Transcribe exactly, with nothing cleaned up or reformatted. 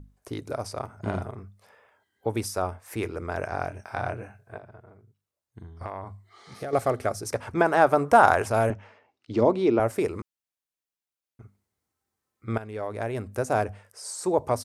tidlösa. Mm. Um, och vissa filmer är, är uh, mm. ja, i alla fall klassiska. Men även där, så här, jag gillar film. Men jag är inte så här så pass